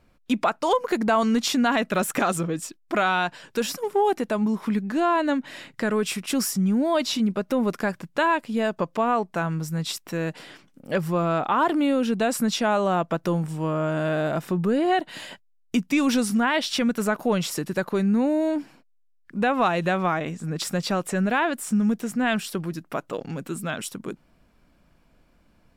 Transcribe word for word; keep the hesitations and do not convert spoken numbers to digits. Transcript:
И потом, когда он начинает рассказывать про то, что ну вот, я там был хулиганом, короче, учился не очень, и потом вот как-то так я попал там, значит, в армию уже, да, сначала, а потом в эф бэ эр, и ты уже знаешь, чем это закончится. И ты такой, ну... Давай, давай. Значит, сначала тебе нравится, но мы-то знаем, что будет потом. Мы-то знаем, что будет.